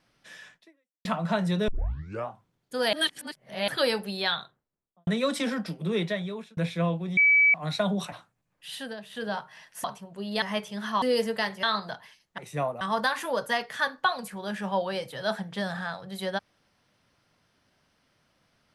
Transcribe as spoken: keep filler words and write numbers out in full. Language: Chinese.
这个现场看绝对不一样，对，哎，特别不一样。那尤其是主队占优势的时候，估计啊山呼海是的，是的，挺不一样，还挺好，这个就感觉这样的。海啸的。然后当时我在看棒球的时候，我也觉得很震撼，我就觉得。